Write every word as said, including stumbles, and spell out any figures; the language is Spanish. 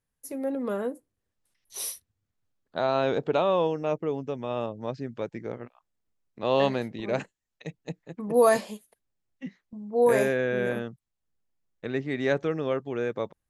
Decime nomás. Ah, esperaba una pregunta más, más simpática, ¿verdad? No, Ay, bueno. mentira. Bueno, bueno. Eh, ¿Elegirías estornudar puré de papa?